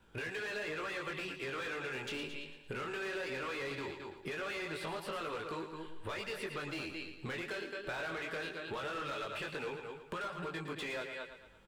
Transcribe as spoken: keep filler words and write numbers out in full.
రెండు వేల ఇరవై ఒకటి ఇరవై రెండు నుంచి రెండు వేల ఇరవై ఐదు ఇరవై ఐదు సంవత్సరాల వరకు వైద్య సిబ్బంది మెడికల్ పారామెడికల్ వనరుల లభ్యతను పునః మదింపు చేయాలి.